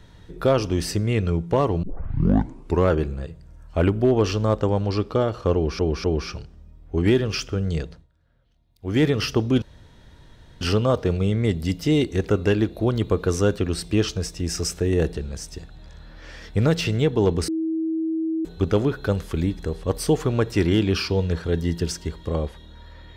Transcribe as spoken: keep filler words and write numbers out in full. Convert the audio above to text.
каждую семейную пару правильной, а любого женатого мужика хорошим. Уверен, что нет. Уверен, что быть женатым и иметь детей – это далеко не показатель успешности и состоятельности. Иначе не было бы бытовых конфликтов, отцов и матерей, лишенных родительских прав.